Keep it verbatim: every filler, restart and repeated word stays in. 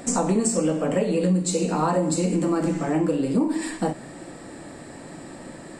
அப்படின்னு சொல்லப்படுற எலுமிச்சை, ஆரஞ்சு இந்த மாதிரி பழங்கள்லயும்